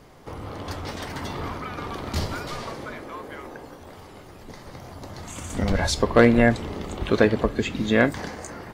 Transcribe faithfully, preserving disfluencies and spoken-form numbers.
Dobra, spokojnie. Tutaj chyba ktoś idzie.